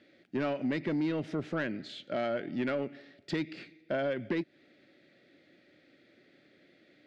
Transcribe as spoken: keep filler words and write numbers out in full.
You know, make a meal for friends. Uh, you know, take, uh, bake.